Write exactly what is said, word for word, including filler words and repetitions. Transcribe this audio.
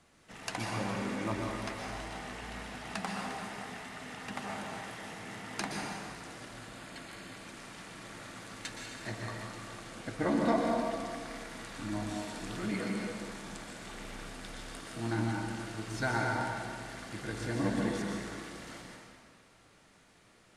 Ecco, è pronto? Il nostro rio. Una puzzata di prezzemolo fresco.